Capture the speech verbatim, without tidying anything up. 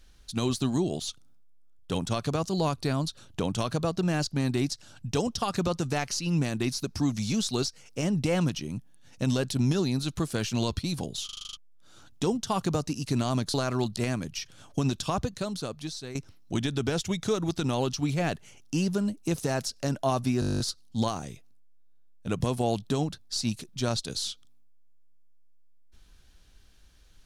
knows the rules. Don't talk about the lockdowns. Don't talk about the mask mandates. Don't talk about the vaccine mandates that proved useless and damaging and led to millions of professional upheavals. Don't talk about the economic collateral damage. When the topic comes up, just say, we did the best we could with the knowledge we had, even if that's an obvious lie. And above all, don't seek justice.